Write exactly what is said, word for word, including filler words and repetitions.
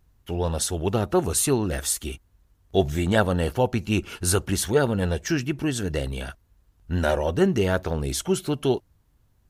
Титула на свободата Васил Левски. Обвиняване в опити за присвояване на чужди произведения. Народен деятел на изкуството